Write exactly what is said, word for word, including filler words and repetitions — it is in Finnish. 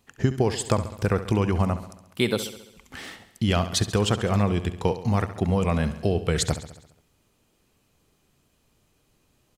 Hyposta. Tervetuloa Juhana. Kiitos. Ja sitten osakeanalyytikko Markku Moilanen O P:stä.